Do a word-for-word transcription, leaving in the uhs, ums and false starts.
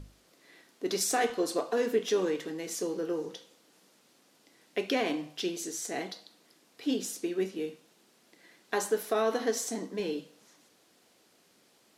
The disciples were overjoyed when they saw the Lord. Again, Jesus said, "Peace be with you. As the Father has sent me,